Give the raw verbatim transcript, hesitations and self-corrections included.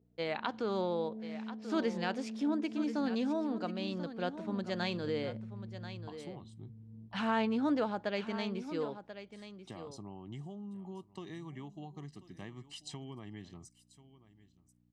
で、あと、そうですね、私基本的にその日本がメインのプラットフォームじゃないので、あ、そうなんですね。はい、日本では働いてないんですよ。じゃあ、その日本語と英語両方わかる人ってだいぶ貴重なイメージなんですか？